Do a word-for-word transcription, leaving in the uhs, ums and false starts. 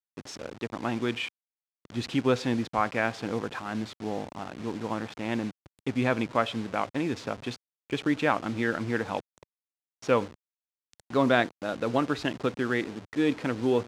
it's a different language. Just keep listening to these podcasts, and over time, this will uh, you'll, you'll understand. And if you have any questions about any of this stuff, just just reach out. I'm here. I'm here to help. So, going back, uh, the one percent click-through rate is a good kind of rule of